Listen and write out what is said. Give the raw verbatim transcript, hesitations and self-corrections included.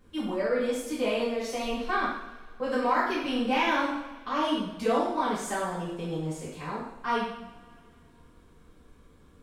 where it is today, and they're saying, huh, with the market being down, I don't want to sell anything in this account. I